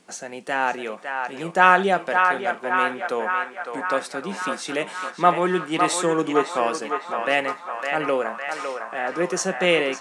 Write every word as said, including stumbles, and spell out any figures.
sanitario in Italia, perché è un argomento piuttosto difficile, ma voglio dire solo due cose, va bene? Allora, eh, dovete sapere